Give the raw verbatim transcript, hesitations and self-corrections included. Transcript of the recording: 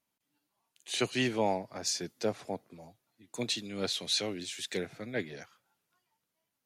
Survivant à cet affrontement, il continua son service jusqu'à la fin de la guerre.